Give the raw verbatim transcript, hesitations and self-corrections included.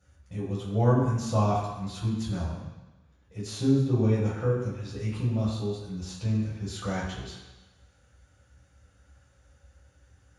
It was warm and soft and sweet-smelling. It soothed away the hurt of his aching muscles and the sting of his scratches.